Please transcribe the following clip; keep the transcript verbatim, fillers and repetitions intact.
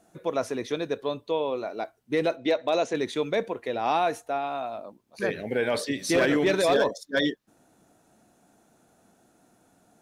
por las selecciones de pronto la, la, va la selección B porque la A está sí, hombre no sí, pierde, si hay un, pierde valor si hay, si hay,